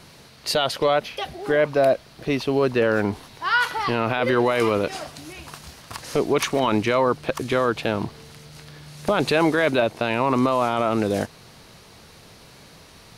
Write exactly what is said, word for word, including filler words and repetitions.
Sasquatch, grab that piece of wood there and, you know, have your way with it. But which one, Joe or Joe or Tim? Come on, Tim, grab that thing. I want to mow out under there.